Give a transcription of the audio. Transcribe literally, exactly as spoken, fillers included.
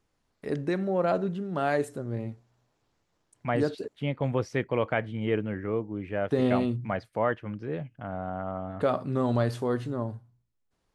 É demorado demais também. E Mas até tinha como você colocar dinheiro no jogo e já ficar um- tem. mais forte, vamos dizer? Ah, Ca- Não, mais forte não.